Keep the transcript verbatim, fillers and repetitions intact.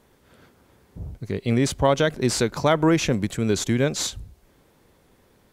Okay, in this project, it's a collaboration between the students.